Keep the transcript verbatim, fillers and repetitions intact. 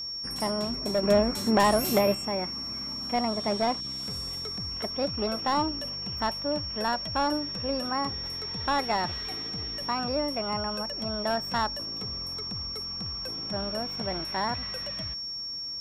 Kan video baru dari saya. Oke, lanjut aja. Ketik bintang satu delapan lima pagar, panggil dengan nomor Indosat. Tunggu sebentar.